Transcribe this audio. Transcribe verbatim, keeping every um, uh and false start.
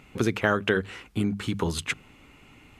was a character in people's dreams.